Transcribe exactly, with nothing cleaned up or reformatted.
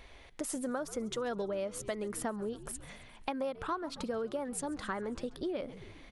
This is the most enjoyable way of spending some weeks, and they had promised to go again sometime and take Edith.